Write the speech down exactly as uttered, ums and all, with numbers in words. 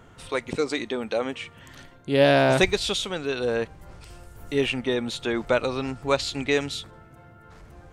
Like, it feels like you're doing damage. Yeah. I think it's just something that uh, Asian games do better than Western games.